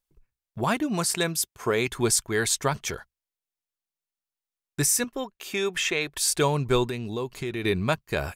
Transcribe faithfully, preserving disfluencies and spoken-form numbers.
Why do Muslims pray to a square structure? The simple cube-shaped stone building located in Mecca